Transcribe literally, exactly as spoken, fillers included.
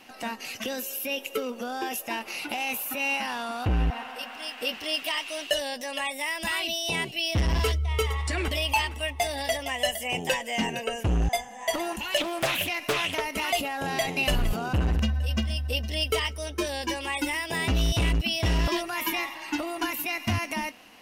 Que eu sei que tu gosta, essa é a hora. E brigar com tudo, mas ama minha piroca. Brigar por tudo, mas a sentada é não gostosa. Uma sentada daquela nervosa. E brigar com tudo, mas ama minha piroca. Uma sentada